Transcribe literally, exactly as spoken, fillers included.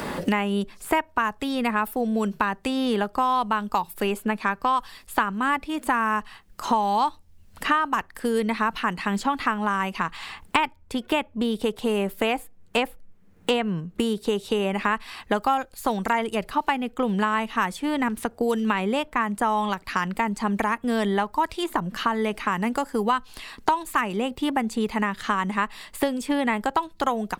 ในแซบปาร์ตี้นะคะฟูลมูนปาร์ตี้แล้วก็บางกอกเฟสนะคะก็สามารถที่จะขอค่าบัตรคืนนะคะผ่านทางช่องทางไลน์ค่ะ แอท ทิกเก็ต บี เค เค เฟส เอฟ เอ็ม บี เค เค นะคะแล้วก็ส่งรายละเอียดเข้าไปในกลุ่มไลน์ค่ะชื่อนามสกุลหมายเลขการจองหลักฐานการชำระเงินแล้วก็ที่สำคัญเลยค่ะนั่นก็คือว่าต้องใส่เลขที่บัญชีธนาคารนะคะซึ่งชื่อนั้นก็ต้องตรงกับ